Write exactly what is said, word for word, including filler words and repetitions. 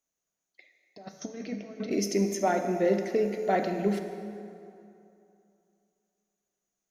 Das Schulgebäude ist im Zweiten Weltkrieg bei den Luftwaffen